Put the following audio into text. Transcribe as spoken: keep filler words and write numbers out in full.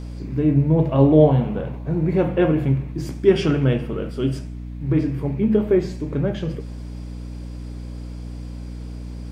they're not allowing that, and we have everything especially made for that. So it's basic from interfaces to connections to